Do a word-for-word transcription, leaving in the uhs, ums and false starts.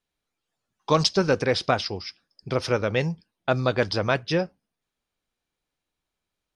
Consta de tres passos: refredament, emmagatzematge.